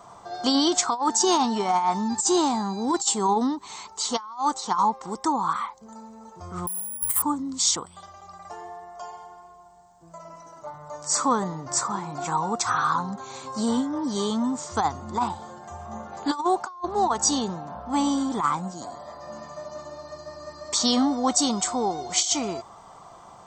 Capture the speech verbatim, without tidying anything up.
离愁渐远渐无穷，条条不断如春水。寸寸柔肠，盈盈粉泪，楼高莫近危阑倚。平无尽处是